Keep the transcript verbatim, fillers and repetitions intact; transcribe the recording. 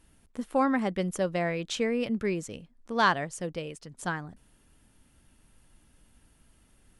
The former had been so very cheery and breezy, the latter so dazed and silent.